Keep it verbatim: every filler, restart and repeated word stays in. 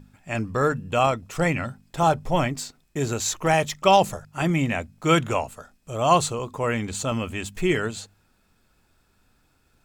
And bird dog trainer Todd Points is a scratch golfer. I mean a good golfer. But also, according to some of his peers,